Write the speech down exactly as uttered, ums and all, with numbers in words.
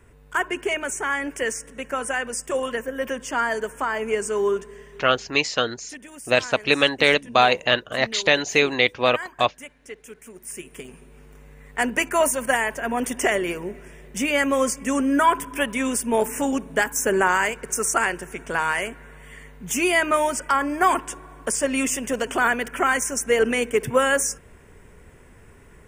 I became a scientist because I was told as a little child of five years old. Transmissions were supplemented by an extensive network of... I'm addicted to truth-seeking. And because of that, I want to tell you, G M Os do not produce more food. That's a lie. It's a scientific lie. G M Os are not a solution to the climate crisis. They'll make it worse.